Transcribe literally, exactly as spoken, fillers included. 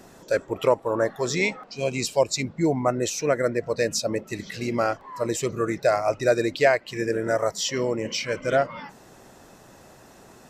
E purtroppo non è così, ci sono gli sforzi in più, ma nessuna grande potenza mette il clima tra le sue priorità, al di là delle chiacchiere, delle narrazioni, eccetera.